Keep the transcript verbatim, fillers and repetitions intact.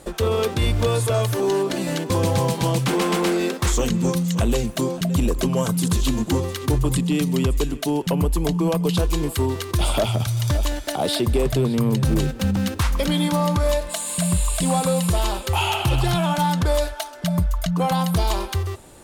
tó dìgbò sọ fún mi kó wọn mọ̀ pé. sọ ìgbó alẹ́ ìgbó kílẹ̀ tó mọ́ àtúntì jí mi kó pópó ti dé bóyá pẹ̀lú po ọmọ tí mo gbé wá kó ṣáájú mi fo. àṣegẹ́tò ni mo gbé. èmi ni mo wé ìwà ló fà á ó jẹ́ rọra gbé rọra fà á.